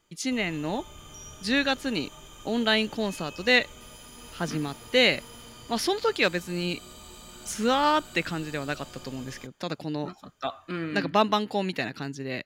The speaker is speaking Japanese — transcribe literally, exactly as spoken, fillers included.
いちねんのじゅうがつにオンラインコンサートで始まって、まあ、その時は別にツアーって感じではなかったと思うんですけど、ただこのなかった、うん、なんかバンバンコンみたいな感じで